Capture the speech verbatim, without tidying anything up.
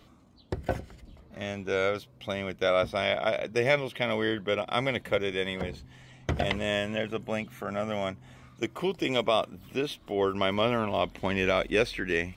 And uh, I was playing with that last night. I, the handle's kind of weird, but I'm going to cut it anyways. And then there's a blink for another one. The cool thing about this board, my mother-in-law pointed out yesterday,